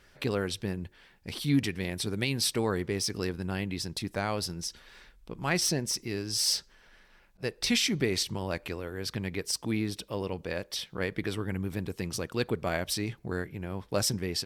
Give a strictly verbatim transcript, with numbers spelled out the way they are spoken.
Molecular has been a huge advance, or the main story basically of the nineties and two thousands. But my sense is that tissue-based molecular is going to get squeezed a little bit, right? Because we're going to move into things like liquid biopsy, where, you know, less invasive